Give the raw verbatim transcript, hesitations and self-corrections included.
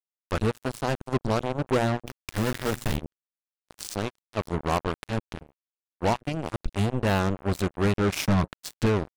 But if the sight of the blood on the ground cured her faint, the sight of the robber captain walking up and down was a greater shock still.